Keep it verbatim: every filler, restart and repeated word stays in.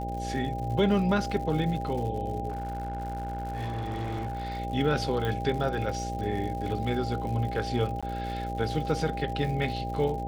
Sí, bueno, más que polémico, eh, iba sobre el tema de las de, de los medios de comunicación. Resulta ser que aquí en México